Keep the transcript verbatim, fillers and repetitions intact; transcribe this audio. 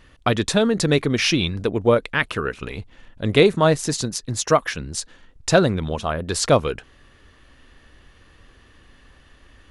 I determined to make a machine that would work accurately and gave my assistants instructions, telling them what I had discovered.